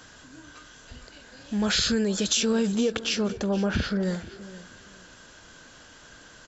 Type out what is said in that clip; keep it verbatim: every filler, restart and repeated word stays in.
машина я человек чертова машина